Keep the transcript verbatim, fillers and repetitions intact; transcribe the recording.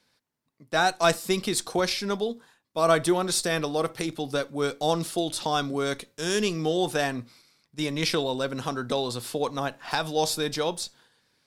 That, I think, is questionable, but I do understand a lot of people that were on full-time work earning more than the initial eleven hundred dollars a fortnight have lost their jobs.